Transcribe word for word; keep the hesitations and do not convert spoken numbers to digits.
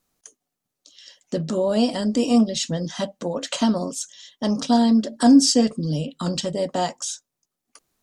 The boy and the Englishman had bought camels and climbed uncertainly onto their backs.